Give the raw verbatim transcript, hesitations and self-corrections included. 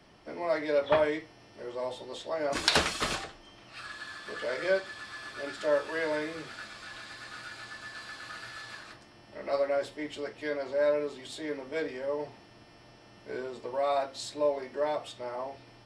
And when I get a bite, there's also the slam, which I hit and start reeling. Another nice feature that Ken has added, as you see in the video, is the rod slowly drops now.